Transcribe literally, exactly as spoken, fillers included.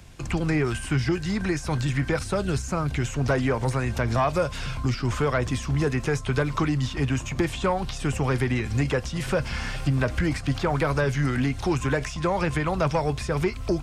Tourné ce jeudi, blessant dix-huit personnes, cinq sont d'ailleurs dans un état grave. Le chauffeur a été soumis à des tests d'alcoolémie et de stupéfiants qui se sont révélés négatifs. Il n'a pu expliquer en garde à vue les causes de l'accident, révélant n'avoir observé aucun